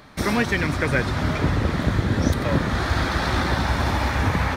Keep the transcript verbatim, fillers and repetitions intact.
Что можете о нем сказать?